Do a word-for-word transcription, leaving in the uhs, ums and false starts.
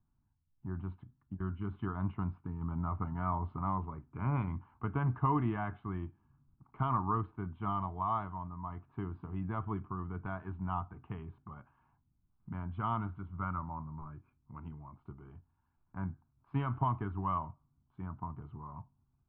You're just you're just your entrance theme and nothing else. And I was like, dang. But then Cody actually kind of roasted John alive on the mic too, so he definitely proved that that is not the case. But man, John is just Venom on the mic when he wants to be, and C M Punk as well. C M Punk as well.